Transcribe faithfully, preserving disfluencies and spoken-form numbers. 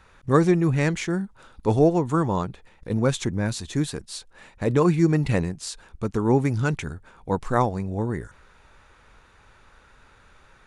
Northern New Hampshire, the whole of Vermont, and western Massachusetts had no human tenants but the roving hunter or prowling warrior.